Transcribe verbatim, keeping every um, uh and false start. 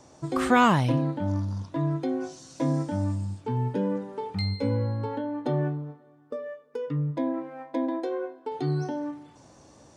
Cry.